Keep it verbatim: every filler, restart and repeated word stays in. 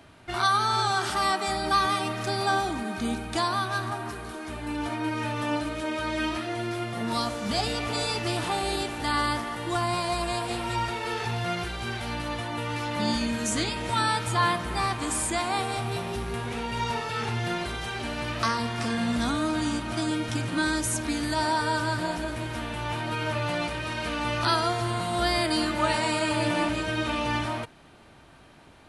Oh, heavy like a loaded gun. What made me behave that way? Using words I'd never say. I can only think it must be love. Oh,